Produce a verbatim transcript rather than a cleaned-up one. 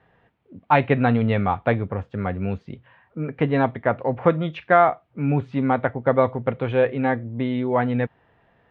aj keď na ňu nemá, tak ju proste mať musí. Keď je napríklad obchodníčka, musí mať takú kabelku, pretože inak by ju ani ne...